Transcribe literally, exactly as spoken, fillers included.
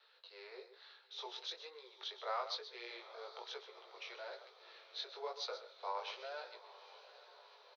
soustředění při práci i potřebný odpočinek, situace vážné i